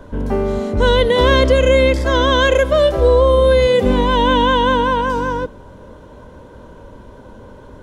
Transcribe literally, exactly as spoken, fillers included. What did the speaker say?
yn edrych ar fy ngwyneb.